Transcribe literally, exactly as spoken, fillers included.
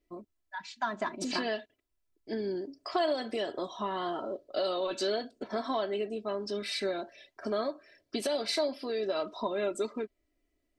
适当讲一下。就是嗯，快乐点的话，呃，我觉得很好玩的一个地方就是，可能比较有胜负欲的朋友就会